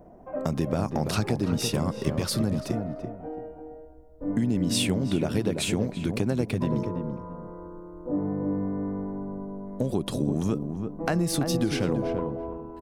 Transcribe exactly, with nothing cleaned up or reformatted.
Un débat entre académiciens et personnalités. Une émission de la rédaction de Canal Académie. On retrouve Anne Sotti de Chalon.